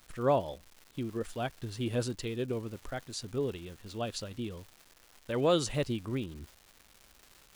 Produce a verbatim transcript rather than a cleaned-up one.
After all, he would reflect as he hesitated over the practicability of his life's ideal, there was Hetty Green.